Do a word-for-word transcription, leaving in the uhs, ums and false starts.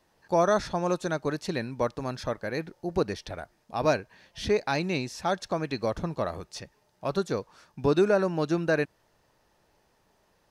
কড়া সমালোচনা করেছিলেন বর্তমান সরকারের উপদেষ্টারা। আবার সে আইনেই সার্চ কমিটি গঠন করা হচ্ছে, অথচ বদিউল আলম মজুমদারের